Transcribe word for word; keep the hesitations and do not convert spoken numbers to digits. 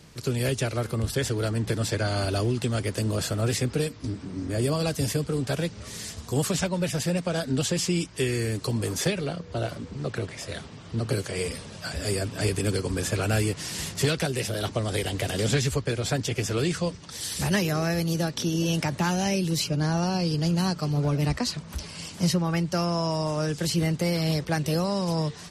Oportunidad de charlar con usted, seguramente no será la última que tengo ese honor, y siempre me ha llamado la atención preguntarle cómo fue esa conversación para, no sé si eh, convencerla, para, no creo que sea, no creo que haya, haya tenido que convencerla a nadie. Soy alcaldesa de Las Palmas de Gran Canaria, no sé si fue Pedro Sánchez que se lo dijo. Bueno, yo he venido aquí encantada, ilusionada, y no hay nada como volver a casa. En su momento el presidente planteó